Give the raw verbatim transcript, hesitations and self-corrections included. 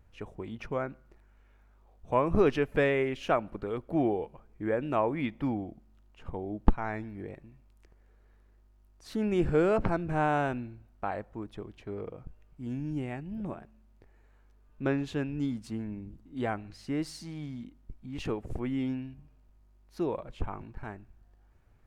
是回川。黄鹤之飞尚不得过，猿猱欲度愁攀援。千里河盘盘，百步九折营檐暖。闷声逆境仰斜溪，以手扶阴作长叹。